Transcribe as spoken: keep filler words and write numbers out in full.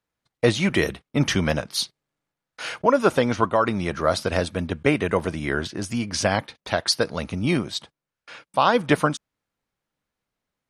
as you did in two minutes. One of the things regarding the address that has been debated over the years is the exact text that Lincoln used. Five different